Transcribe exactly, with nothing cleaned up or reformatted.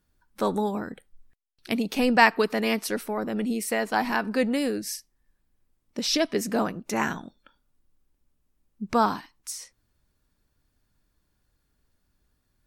the Lord. And he came back with an answer for them, and he says, I have good news. The ship is going down. But